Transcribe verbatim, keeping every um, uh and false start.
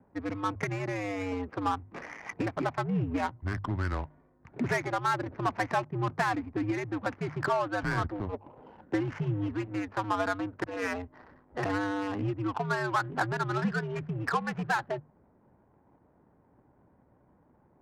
per mantenere, insomma, la, la famiglia. E come no? Sai che la madre, insomma, fa i salti mortali, ti toglierebbe qualsiasi cosa, certo. Insomma, tu, per i figli, quindi insomma veramente eh, io dico come, almeno me lo dicono i miei figli, come si fa se